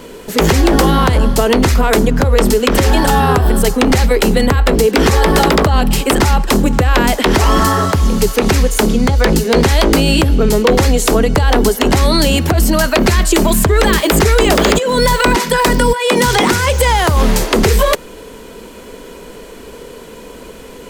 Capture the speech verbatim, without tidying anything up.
If it's who you want, you bought a new car and your car is really taking off. It's like we never even happened, baby. What the fuck is up with that? And good for you, it's like you never even met me. Remember when you swore to God I was the only person who ever got you? Well, screw that and screw you. You will never have to hurt the way you know that I do.